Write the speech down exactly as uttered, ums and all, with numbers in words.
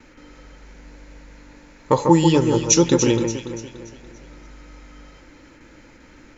Охуенно, чё ты, блин?